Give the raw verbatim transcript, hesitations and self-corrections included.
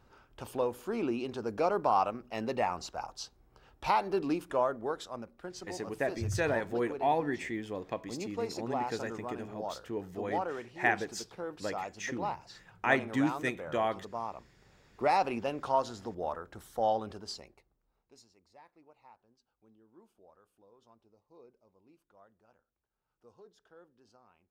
to flow freely into the gutter bottom and the downspouts. Patented LeafGuard works on the principle I said, of With that being said, I avoid all retrieves while the puppy's teething, only because I think it helps water, to avoid habits like chewing. Glass, I do think dogs... Gravity then causes the water to fall into the sink. This is exactly what happens when your roof water flows onto the hood of a LeafGuard gutter. The hood's curved design